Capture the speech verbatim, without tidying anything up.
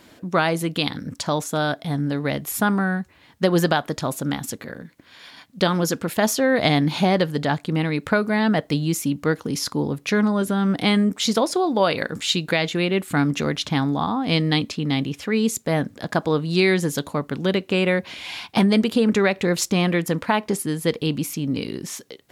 Rise Again, Tulsa and the Red Summer, that was about the Tulsa Massacre. Don was a professor and head of the documentary program at the U C Berkeley School of Journalism, and she's also a lawyer. She graduated from Georgetown Law in nineteen ninety-three, spent a couple of years as a corporate litigator, and then became director of standards and practices at A B C News.